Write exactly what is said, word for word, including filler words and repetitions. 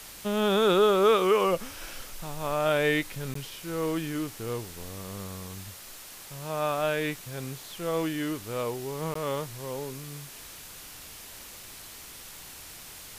I can show you the world. I can show you the world.